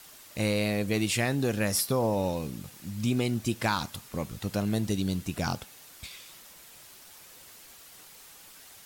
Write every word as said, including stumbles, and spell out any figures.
e via dicendo, il resto dimenticato, proprio totalmente dimenticato.